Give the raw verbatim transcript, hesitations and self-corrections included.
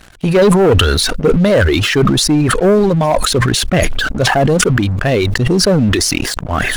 He gave orders that Mary should receive all the marks of respect that had ever been paid to his own deceased wife.